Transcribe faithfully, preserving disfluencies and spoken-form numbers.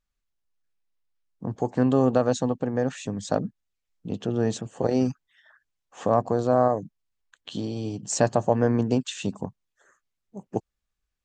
Um pouquinho do, da versão do primeiro filme, sabe? De tudo isso foi, foi uma coisa que, de certa forma, eu me identifico.